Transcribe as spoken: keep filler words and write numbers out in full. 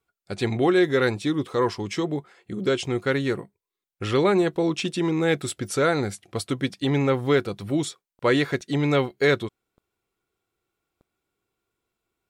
а тем более гарантирует хорошую учебу и удачную карьеру. Желание получить именно эту специальность, поступить именно в этот вуз, поехать именно в эту